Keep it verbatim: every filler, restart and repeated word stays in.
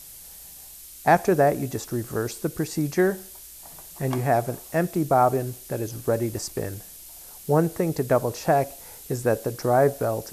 After that, you just reverse the procedure and you have an empty bobbin that is ready to spin. One thing to double check is that the drive belt